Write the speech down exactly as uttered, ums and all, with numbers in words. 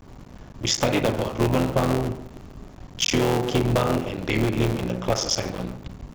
We studied about Ruben Pang, Cheo Kim Ban and David Lim in the class assignment.